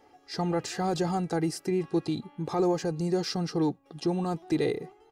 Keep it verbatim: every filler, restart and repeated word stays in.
সম্রাট শাহজাহান তার স্ত্রীর প্রতি ভালোবাসার নিদর্শন স্বরূপ যমুনার তীরে